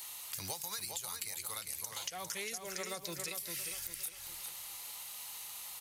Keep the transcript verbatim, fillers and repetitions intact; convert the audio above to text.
Un buon pomeriggio anche Enrico Radini. Ciao Chris, buongiorno a tutti.